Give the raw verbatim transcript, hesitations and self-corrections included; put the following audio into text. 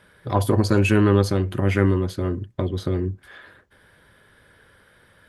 عاوز تروح مثلا جيم، مثلا تروح جيم مثلا، عاوز مثلا